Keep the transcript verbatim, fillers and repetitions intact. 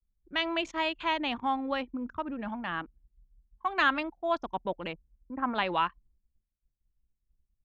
แม่งไม่ใช่แค่ในห้องเว้ย มึงเข้าไปดูในห้องน้ำ ห้องน้ำแม่งโคตรสกปรกเลย มึงทำอะไรวะ?